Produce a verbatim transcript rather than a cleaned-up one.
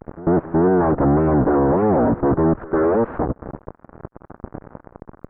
You feel like a man belongs with inspiration.